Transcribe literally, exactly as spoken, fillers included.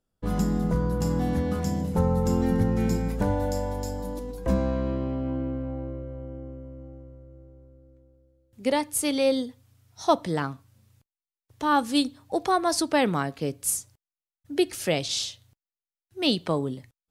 Grazzi lil Hopla, Pavi u Pama Supermarkets, Big Fresh, Maple,